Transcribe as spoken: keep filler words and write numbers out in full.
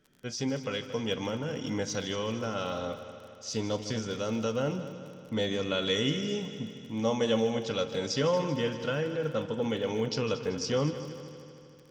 al cine para ir con mi hermana y me salió la sinopsis de Dan Da Dan. Medio la leí, no me llamó mucho la atención, vi el tráiler, tampoco me llamó mucho la atención.